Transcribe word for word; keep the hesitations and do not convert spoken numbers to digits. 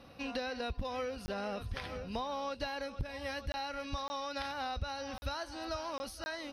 دل پرزخم، ما در پی درمان ابوالفضل حسین